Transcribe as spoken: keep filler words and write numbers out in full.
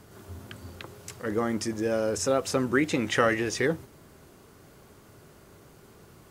We're going to uh, set up some breaching charges here.